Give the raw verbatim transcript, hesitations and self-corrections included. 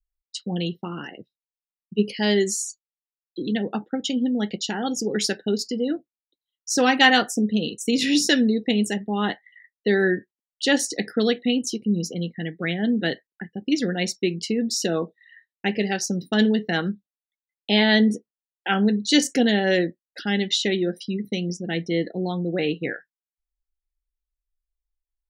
twenty-five, because, you know, approaching him like a child is what we're supposed to do. So I got out some paints. These are some new paints I bought. They're just acrylic paints. You can use any kind of brand, but I thought these were nice big tubes, so I could have some fun with them. And I'm just going to kind of show you a few things that I did along the way here.